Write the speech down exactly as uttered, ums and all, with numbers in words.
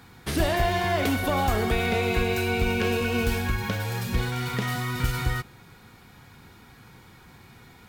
Sing for me.